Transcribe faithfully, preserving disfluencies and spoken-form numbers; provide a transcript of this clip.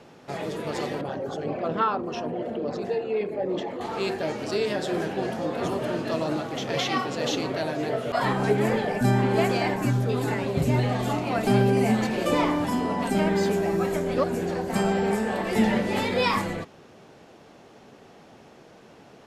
Azok az adományozóink van. Hármas a motto az idei évben is, ételt az éhezőnek, otthont az otthontalannak, és esélyt az esélytelennek.